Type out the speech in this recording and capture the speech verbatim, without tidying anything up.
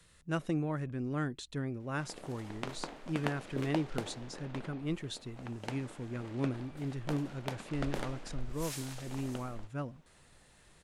Nothing more had been learnt during the last four years, even after many persons had become interested in the beautiful young woman into whom Agrafena Alexandrovna had meanwhile developed.